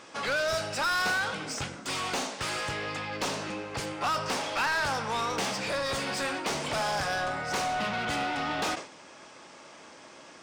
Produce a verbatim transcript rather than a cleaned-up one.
Good times, but the bad ones came too fast.